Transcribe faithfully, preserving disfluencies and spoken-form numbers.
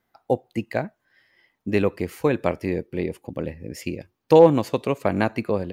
óptica de lo que fue el partido de playoff, como les decía. Todos nosotros, fanáticos del